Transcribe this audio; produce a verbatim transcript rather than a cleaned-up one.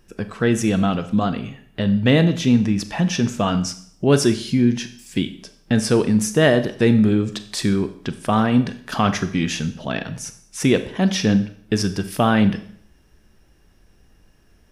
a crazy amount of money. And managing these pension funds was a huge feat. And so instead, they moved to defined contribution plans. See, a pension is a defined